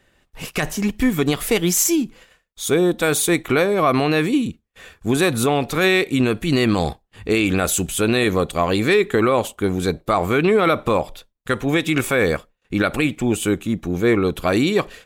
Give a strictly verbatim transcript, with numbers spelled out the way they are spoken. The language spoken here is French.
« Qu'a-t-il pu venir faire ici ?»« C'est assez clair à mon avis. Vous êtes entré inopinément, et il n'a soupçonné votre arrivée que lorsque vous êtes parvenu à la porte. Que pouvait-il faire ? Il a pris tout ce qui pouvait le trahir,